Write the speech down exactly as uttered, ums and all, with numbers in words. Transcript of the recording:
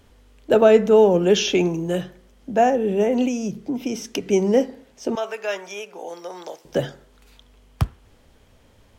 Det var i dårlig skyggne, bare en liten fiskepinne som hadde ganget i gåen om nåttet.